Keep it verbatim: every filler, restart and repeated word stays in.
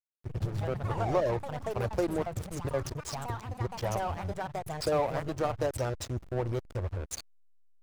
low, and I played more notes, which out, so I had to drop that down to forty-eight kilohertz.